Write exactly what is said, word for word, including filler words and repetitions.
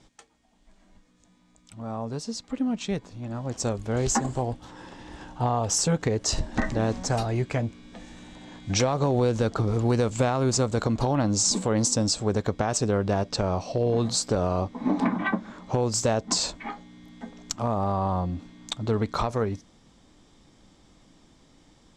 Well, this is pretty much it. You know, it's a very simple uh, circuit that uh, you can juggle with the with the values of the components. For instance, with the capacitor that uh, holds the holds that um, the recovery